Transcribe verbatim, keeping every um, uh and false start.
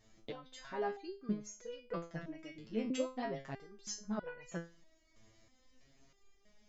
ጉዳዮች ኃላፊ ሚኒስትር ዶክተር ነገሪ ሌንጮ ለአሜሪካ ድምጽ ማብራሪያ ሰጥተዋል።